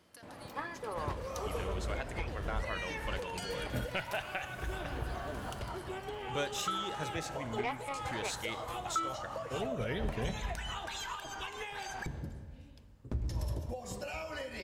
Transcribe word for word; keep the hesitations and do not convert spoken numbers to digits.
So I had to convert her though before I got on board. But she has basically moved to escape a stalker. Oh, right, okay.